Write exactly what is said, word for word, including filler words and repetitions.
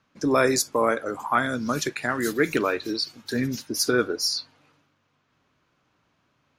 Delays by Ohio motor carrier regulators doomed the service.